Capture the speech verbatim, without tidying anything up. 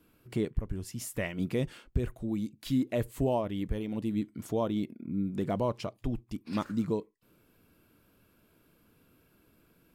che proprio sistemiche, per cui chi è fuori per i motivi fuori de capoccia, tutti, ma dico